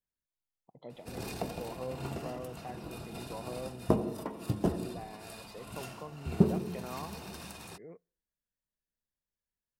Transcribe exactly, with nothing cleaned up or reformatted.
Coi trọng digital hơn và size digital hơn nên là sẽ không có nhiều đất cho nó.